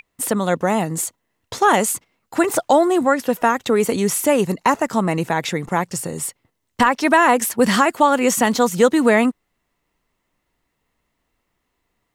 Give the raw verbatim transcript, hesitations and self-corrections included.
similar brands. Plus, Quince only works with factories that use safe and ethical manufacturing practices. Pack your bags with high-quality essentials you'll be wearing